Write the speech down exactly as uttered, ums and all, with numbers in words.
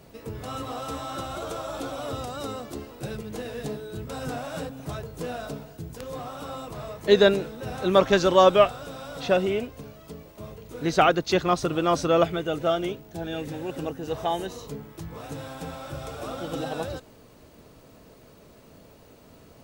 إذن المركز الرابع شاهين لسعادة الشيخ ناصر بن ناصر آل أحمد آل ثاني، تهانينا مبروك. المركز الخامس